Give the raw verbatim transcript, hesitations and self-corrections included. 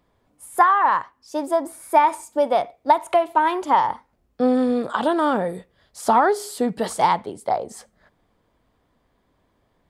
Sarah, she's obsessed with it. Let's go find her. Mm, I don't know. Sarah's super sad these days.